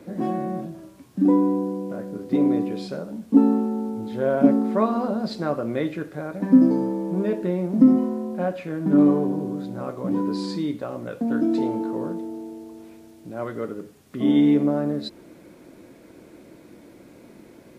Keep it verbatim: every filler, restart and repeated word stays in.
Back to the D major seven. Jack Frost, now the major pattern, nipping at your nose. Now going to the C dominant thirteen chord. Now we go to the B minor.